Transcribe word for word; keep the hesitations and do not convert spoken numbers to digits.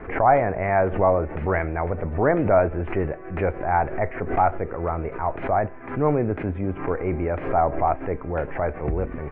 Tri-N as well as the brim. Now what the brim does is just add extra plastic around the outside. Normally this is used for A B S style plastic where it tries to lift and